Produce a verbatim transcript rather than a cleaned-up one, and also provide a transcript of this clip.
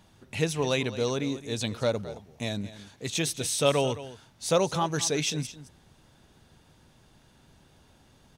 his relatability is incredible. And it's just the subtle, subtle conversations